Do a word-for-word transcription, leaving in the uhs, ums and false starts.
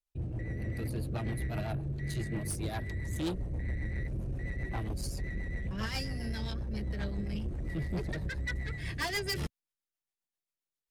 Entonces vamos para chismosear, ¿sí? Vamos. Ay, no, me traumé. Ha de ser